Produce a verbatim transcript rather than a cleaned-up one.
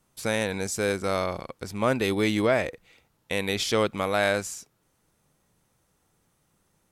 saying, and it says, uh, it's Monday, where you at? And they showed my last